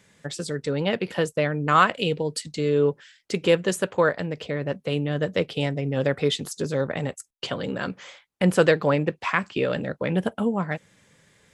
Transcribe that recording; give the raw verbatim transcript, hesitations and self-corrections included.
nurses are doing it because they're not able to do, to give the support and the care that they know that they can, they know their patients deserve, and it's killing them. And so they're going to pack you and they're going to the O R.